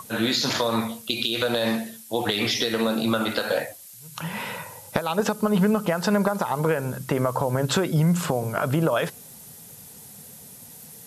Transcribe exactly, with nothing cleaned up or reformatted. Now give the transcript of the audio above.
Analysen von gegebenen Problemstellungen immer mit dabei. Herr Landeshauptmann, ich würde noch gern zu einem ganz anderen Thema kommen, zur Impfung. Wie läuft